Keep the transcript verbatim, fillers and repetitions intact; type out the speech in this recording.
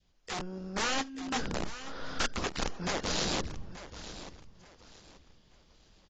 And then, let's